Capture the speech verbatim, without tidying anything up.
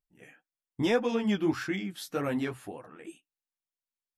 Не было ни души в стороне Форлей.